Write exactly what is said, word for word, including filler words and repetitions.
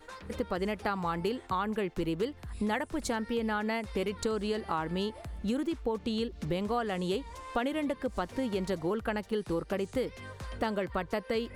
இரண்டாயிரத்து பதினெட்டாம் ஆண்டில் ஆண்கள் பிரிவில் நடப்பு சாம்பியனான டெரிட்டோரியல் ஆர்மி இறுதிப் போட்டியில் பெங்கால் அணியை பன்னிரண்டுக்கு பத்து என்ற கோல் கணக்கில் தோற்கடித்து தங்கள் பட்டத்தை